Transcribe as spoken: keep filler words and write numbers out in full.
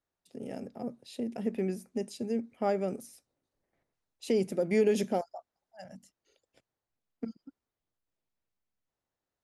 İşte yani a- şey hepimiz neticede hayvanız. Şey itibar biyolojik anlamda. Evet.